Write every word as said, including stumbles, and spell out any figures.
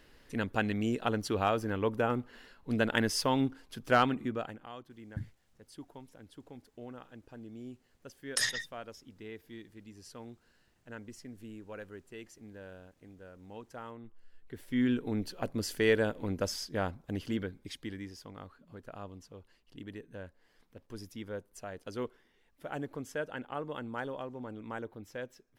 in einer Pandemie, allen zu Hause, in einem Lockdown, und dann einen Song zu trauen über ein Auto, die nach der Zukunft, eine Zukunft ohne eine Pandemie, das, für, das war das Idee für, für diesen Song. Und ein bisschen wie Whatever It Takes in der in der Motown-Gefühl und Atmosphäre, und das, ja, und ich liebe, ich spiele diesen Song auch heute Abend, so, ich liebe die, die, die positive Zeit. Also für ein Konzert, ein Album, ein Milo-Album, ein Milo-Konzert,